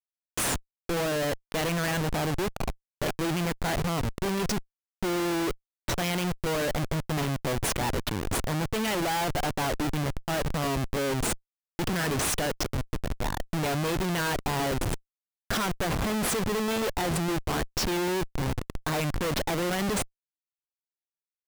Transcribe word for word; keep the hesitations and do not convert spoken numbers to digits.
or getting around without a vehicle, like leaving your car at home. You need to be planning for and implementing those strategies. And the thing I love about leaving your car at home is you can already start to implement that. You know, maybe not as comprehensively as you want to. I encourage everyone to